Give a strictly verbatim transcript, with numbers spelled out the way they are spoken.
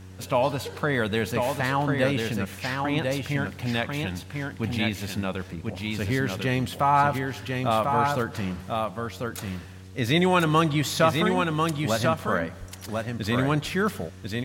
all this prayer, there's a foundation of transparent connection with Jesus and other people. So here's James five, verse thirteen. Verse thirteen. Is anyone among you suffering? Is anyone among you suffering? Let him pray. Let him pray. Is anyone cheerful? Is anyone